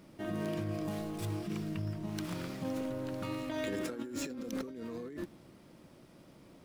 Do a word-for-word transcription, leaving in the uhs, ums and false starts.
¿Qué le estaba yo diciendo, Antonio? ¿No oí?